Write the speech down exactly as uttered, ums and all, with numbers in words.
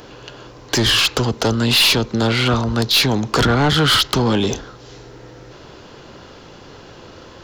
Ты что-то насчет нажал на чем, кражи что ли?